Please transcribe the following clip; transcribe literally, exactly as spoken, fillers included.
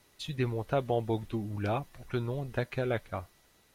Issu des monts Thabang Bogdo Oula, porte le nom d'Akalaka.